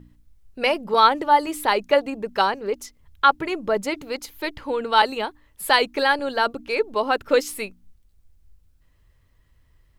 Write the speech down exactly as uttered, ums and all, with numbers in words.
ਮੈਂ ਗੁਆਂਢ ਵਾਲੀ ਸਾਈਕਲ ਦੀ ਦੁਕਾਨ ਵਿੱਚ ਆਪਣੇ ਬਜਟ ਵਿੱਚ ਫਿੱਟ ਹੋਣ ਵਾਲੀਆਂ ਸਾਈਕਲਾਂ ਨੂੰ ਲੱਭ ਕੇ ਬਹੁਤ ਖੁਸ਼ ਸੀ।